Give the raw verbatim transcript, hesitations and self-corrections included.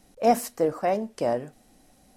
efterskänker